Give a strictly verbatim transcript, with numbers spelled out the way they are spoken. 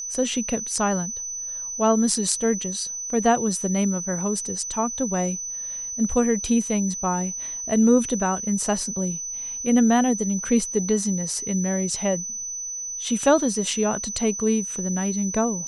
so she kept silent, while Missus Sturgis, for that was the name of her hostess, talked away, and put her tea things by, and moved about incessantly, in a manner that increased the dizziness in Mary's head. She felt as if she ought to take leave for the night and go.